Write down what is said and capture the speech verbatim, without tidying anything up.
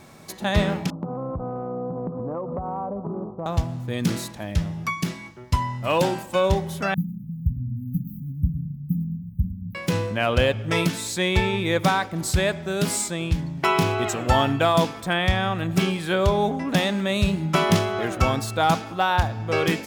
town. Nobody gets off in this town. Old folks round. Now let me see if I can set the scene. It's a one-dog town and he's old and mean. There's one stoplight, but it's